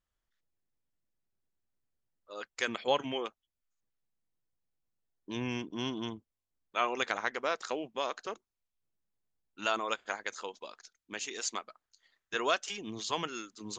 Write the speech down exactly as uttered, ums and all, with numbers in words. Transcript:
آه، كان حوار م... م... م... م. لا، انا اقول لك على حاجه بقى تخوف بقى اكتر. لا، انا اقول لك على حاجه تخوف بقى اكتر. ماشي، اسمع بقى. دلوقتي نظام ال...